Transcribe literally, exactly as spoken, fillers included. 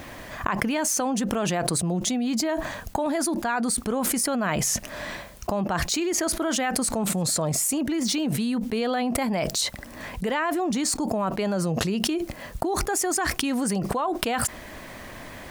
A criação de projetos multimídia com resultados profissionais. Compartilhe seus projetos com funções simples de envio pela internet. Grave um disco com apenas um clique. Curta seus arquivos em qualquer